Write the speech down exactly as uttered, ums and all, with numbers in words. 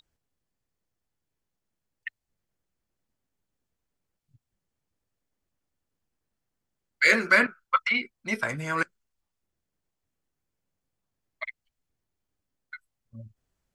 เป็นเป็นวันนี้นิสัยแมวเลย